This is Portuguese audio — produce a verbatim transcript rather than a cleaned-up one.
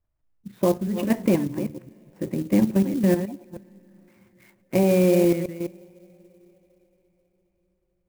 Só se você tiver tempo. Você tem tempo ainda? É...